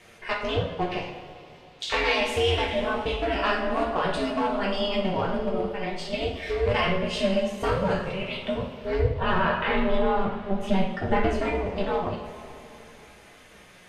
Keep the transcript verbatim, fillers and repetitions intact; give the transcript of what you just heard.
Happening? Okay. And I see that you know people are more conscious about money and they want to grow financially. Their ambition is some great too. Uh, and you know, it's like that is when you know.